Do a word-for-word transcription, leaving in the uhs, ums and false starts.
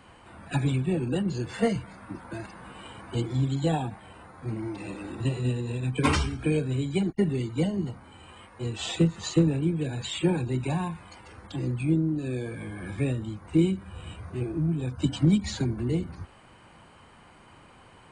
avait eu les mêmes effets. Et il y a euh, la théorie de Hegel, de Hegel, c'est la libération à l'égard d'une euh, réalité où la technique semblait